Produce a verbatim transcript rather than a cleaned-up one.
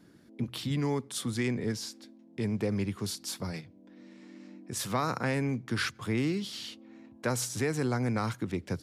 im Kino zu sehen ist in Der Medikus zwei. Es war ein Gespräch, das sehr, sehr lange nachgewirkt hat.